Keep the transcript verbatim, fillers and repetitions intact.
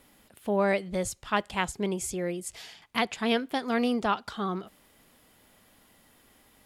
for this podcast mini-series at triumphant learning dot com.